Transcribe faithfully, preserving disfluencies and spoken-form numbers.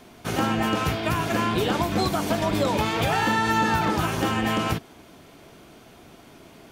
Y la puta se murió.